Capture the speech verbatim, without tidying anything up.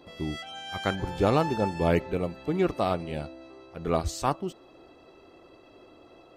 itu akan berjalan dengan baik dalam penyertaan-Nya adalah satu